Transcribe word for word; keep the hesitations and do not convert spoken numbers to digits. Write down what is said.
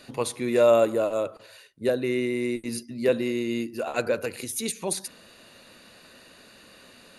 Parce qu'il y a, il y a, il y a les, il y a les Agatha Christie, je pense que